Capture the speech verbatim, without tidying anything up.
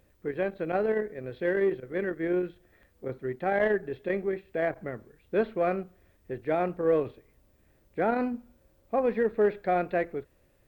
presents another in a series of interviews with retired distinguished staff members. This one is John Perosi. John, what was your first contact with